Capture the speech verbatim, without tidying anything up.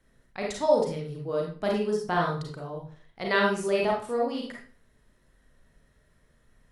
I told him he would, but he was bound to go, and now he's laid up for a week.